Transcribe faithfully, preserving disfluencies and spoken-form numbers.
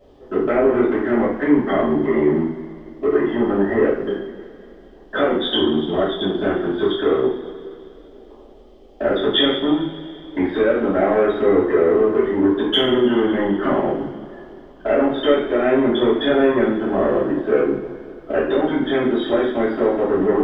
The battle has become a ping-pong game with a human head. College students marched in San Francisco. As for Chessman, he said an hour or so ago that he was determined to remain calm. I don't start dying until ten a.m. tomorrow, he said. I don't intend to slice myself up in little